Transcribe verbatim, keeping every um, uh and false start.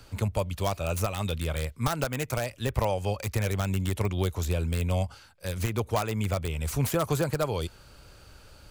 anche un po' abituata da Zalando a dire mandamene tre, le provo e te ne rimandi indietro due, così almeno eh, vedo quale mi va bene. Funziona così anche da voi?